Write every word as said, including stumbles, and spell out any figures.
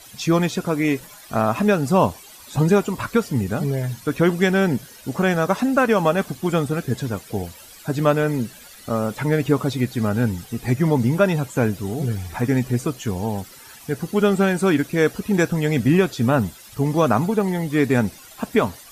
지원을 시작하기 아, 하면서 전세가 좀 바뀌었습니다. 네. 그래서 결국에는 우크라이나가 한 달여 만에 북부 전선을 되찾았고, 하지만은 어, 작년에 기억하시겠지만은 이 대규모 민간인 학살도 네. 발견이 됐었죠. 북부 전선에서 이렇게 푸틴 대통령이 밀렸지만 동부와 남부 점령지에 대한 합병,